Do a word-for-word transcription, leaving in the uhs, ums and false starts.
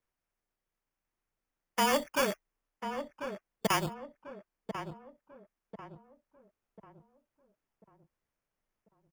¿Sabes qué? ¿Sabes qué? Claro, claro, claro, claro.